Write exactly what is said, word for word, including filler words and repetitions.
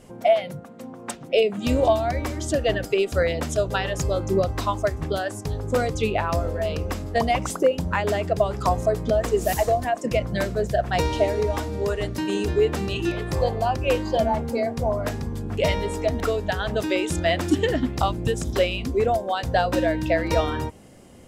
And if you are, you're still gonna pay for it, so might as well do a Comfort Plus for a three hour ride. The next thing I like about Comfort Plus is that I don't have to get nervous that my carry-on wouldn't be with me. It's the luggage that I care for, and it's gonna go down the basement of this plane. We don't want that with our carry-on.